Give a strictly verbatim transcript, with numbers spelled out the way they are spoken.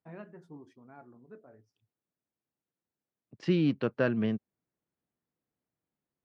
Ganas de solucionarlo, ¿no te parece? Sí, totalmente.